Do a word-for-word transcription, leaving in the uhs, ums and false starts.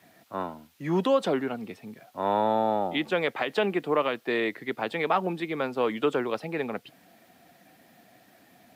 어. 유도 전류라는 게 생겨요. 어. 일종의 발전기 돌아갈 때 그게 발전기 막 움직이면서 유도 전류가 생기는 거랑 비...